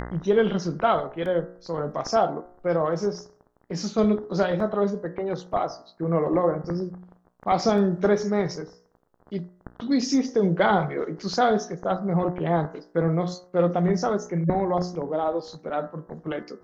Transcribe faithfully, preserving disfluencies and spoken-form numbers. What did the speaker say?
y quiere el resultado, quiere sobrepasarlo, pero a veces, esos son, o sea, es a través de pequeños pasos que uno lo logra. Entonces, pasan tres meses y tú hiciste un cambio y tú sabes que estás mejor que antes, pero, no, pero también sabes que no lo has logrado superar por completo.